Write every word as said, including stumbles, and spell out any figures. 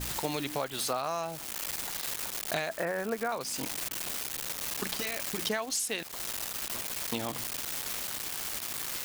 como ele pode usar. É, é legal, assim. Porque, porque é o ser.